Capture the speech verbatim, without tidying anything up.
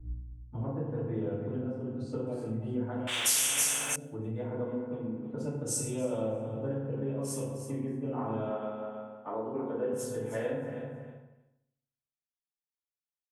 مهارة التربية كل الناس بتبص لها إن هي حاجة سهلة، وإن هي حاجة ممكن تكتسب، بس هي مجال التربية أثر كتير جدا على على دور المدارس في الحياة.